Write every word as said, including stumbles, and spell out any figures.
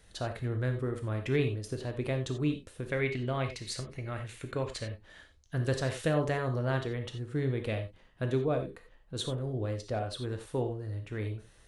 that I can remember of my dream is that I began to weep for very delight of something I had forgotten, and that I fell down the ladder into the room again, and awoke, as one always does with a fall in a dream.